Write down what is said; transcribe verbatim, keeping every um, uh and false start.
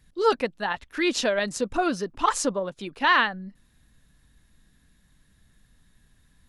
Look at that creature and suppose it possible if you can.